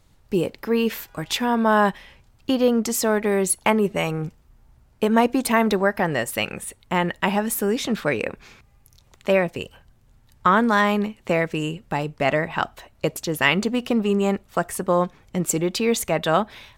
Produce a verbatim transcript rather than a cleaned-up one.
be it grief or trauma, eating disorders, anything, it might be time to work on those things. And I have a solution for you. Therapy. Online therapy by BetterHelp. It's designed to be convenient, flexible, and suited to your schedule.